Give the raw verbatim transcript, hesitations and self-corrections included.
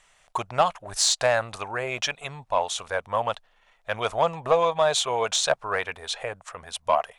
could not withstand the rage and impulse of that moment, and with one blow of my sword separated his head from his body.